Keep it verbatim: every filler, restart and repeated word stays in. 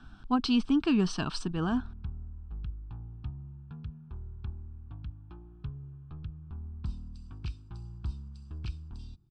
What do you think of yourself, Sibylla?